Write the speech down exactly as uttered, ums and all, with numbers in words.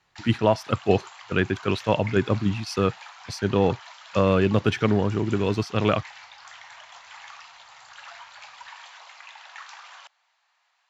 takových last epoch, který teďka dostal update a blíží se vlastně do uh, jedna tečka nula, že jo, kdy byla zase early access.